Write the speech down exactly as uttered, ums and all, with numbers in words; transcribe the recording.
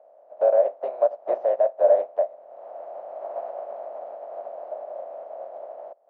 The right thing must be said at the right time.